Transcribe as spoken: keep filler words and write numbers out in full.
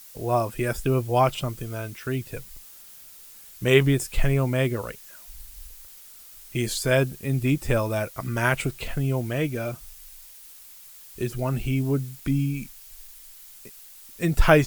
love. He has to have watched something that intrigued him. Maybe it's Kenny Omega right now. He said in detail that a match with Kenny Omega is one he would be enticed